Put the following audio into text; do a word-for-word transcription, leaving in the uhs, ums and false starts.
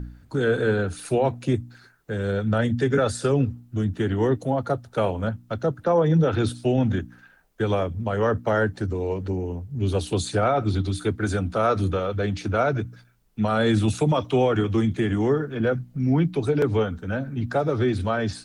é, foque é, na integração do interior com a capital, né? A capital ainda responde pela maior parte do, do, dos associados e dos representados da, da entidade, mas o somatório do interior ele é muito relevante, né? E cada vez mais